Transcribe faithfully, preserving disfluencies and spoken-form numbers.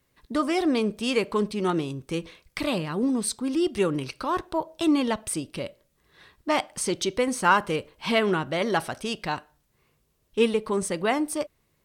Dover mentire continuamente crea uno squilibrio nel corpo e nella psiche. Beh, se ci pensate, è una bella fatica. E le conseguenze